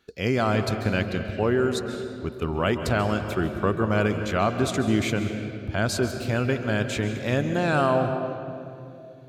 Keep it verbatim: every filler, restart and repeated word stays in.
A I to connect employers with the right talent through programmatic job distribution, passive candidate matching, and now